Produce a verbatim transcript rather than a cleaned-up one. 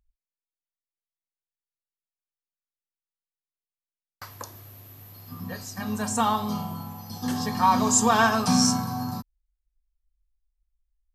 Jetzt haben sie Song, Chicago Swells.